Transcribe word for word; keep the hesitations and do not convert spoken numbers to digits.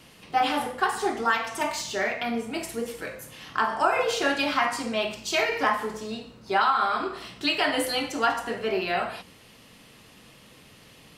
that has a custard-like texture and is mixed with fruits. I've already showed you how to make cherry clafoutis, yum! Click on this link to watch the video.